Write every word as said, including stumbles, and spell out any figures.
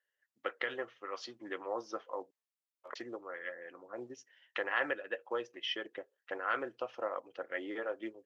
باتكلّم في رصيد لموظف أو رصيد لم لمهندس كان عامل أداء كويس للشركة، كان عامل طفرة متغيّرة ليهم